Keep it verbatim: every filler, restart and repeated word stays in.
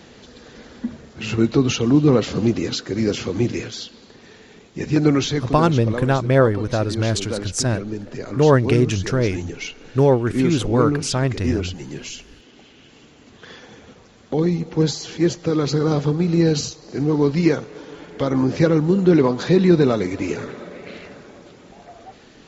A bondman could not marry without his master's consent, nor engage in trade, nor refuse work assigned to him. Hoy, pues, fiesta de la Sagrada Familia es el nuevo día para anunciar al mundo el Evangelio de la alegría.